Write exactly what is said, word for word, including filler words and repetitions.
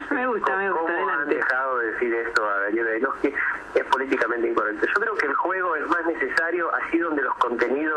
Me gusta, me gusta. ¿Cómo han dejado de decir esto a Daniel Brailovsky? Es políticamente incorrecto. Yo creo que el juego es más necesario así donde los contenidos